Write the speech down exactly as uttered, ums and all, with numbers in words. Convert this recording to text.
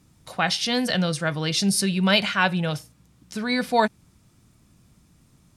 questions and those revelations. So you might have, you know, three or four